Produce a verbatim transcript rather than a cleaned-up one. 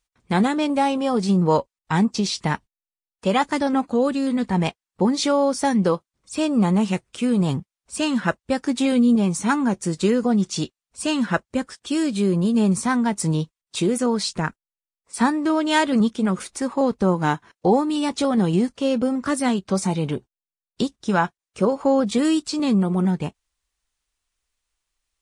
七面大明神を安置した。寺門の交流のため、梵鐘を三度、せんななひゃくきゅうねん、せんはっぴゃくじゅうにねんさんがつじゅうごにち、せんはっぴゃくきゅうじゅうにねんさんがつに鋳造した。参道にあるにきの仏宝塔が大宮町の有形文化財とされる。いっきは享保じゅういちねんのもので、